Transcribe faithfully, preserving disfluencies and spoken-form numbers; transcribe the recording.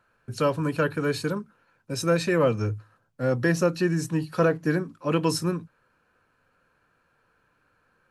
etrafındaki arkadaşlarım. Mesela şey vardı. E, Behzat Ç. dizisindeki karakterin arabasının